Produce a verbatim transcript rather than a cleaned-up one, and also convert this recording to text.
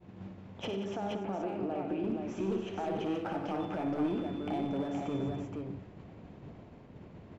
Chengsai Public Library, C H I J Katong Primary, and Balestin.